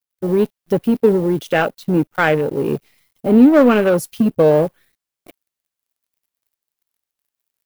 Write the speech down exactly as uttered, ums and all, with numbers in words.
reach, the people who reached out to me privately. And you were one of those people.